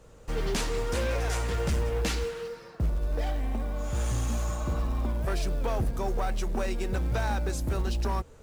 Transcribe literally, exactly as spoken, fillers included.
First you both go out your way and the vibe is feeling strong.